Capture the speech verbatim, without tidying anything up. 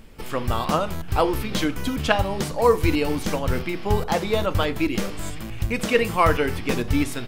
From now on, I will feature two channels or videos from other people at the end of my videos. It's getting harder to get a decent